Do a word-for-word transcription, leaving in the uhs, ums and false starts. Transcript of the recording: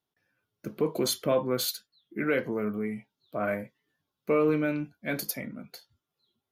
The book was published irregularly by Burlyman Entertainment.